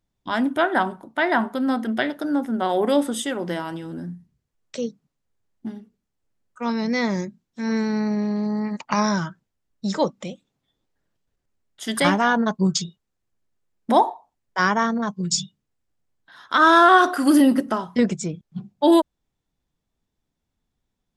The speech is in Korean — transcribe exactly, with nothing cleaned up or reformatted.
아니, 빨리 안, 끝- 빨리 안 끝나든 빨리 끝나든 나 어려워서 싫어, 내 아니오는. 오케이. 응. 그러면은, 음, 아, 이거 어때? 주제? 나라나 도지. 뭐? 나라나 도지. 아, 그거 재밌겠다. 여기지? 어,